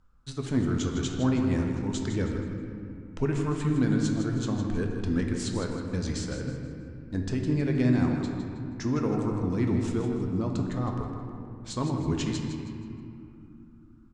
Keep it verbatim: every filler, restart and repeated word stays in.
Press the fingers of his horny hand close together. Put it for a few minutes under his armpit to make it sweat, as he said, and taking it again out, drew it over a ladle filled with melted copper, some of which he